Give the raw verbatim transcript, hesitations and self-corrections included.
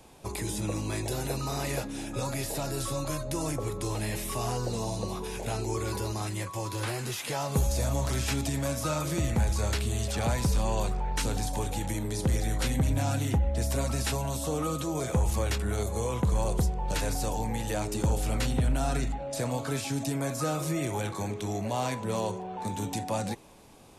Ho chiuso non mi intende mai, lo che state son che due, perdono e fallo, ma rancore da magna e potere schiavo. Siamo cresciuti mezzo a vi, mezzo a chi c'ha i soldi. Soldi sporchi, bimbi, spiriti criminali. Le strade sono solo due, o fa il plug o il cops. La terza umiliati o fra milionari. Siamo cresciuti mezzo a vi, welcome to my block. Con tutti i padri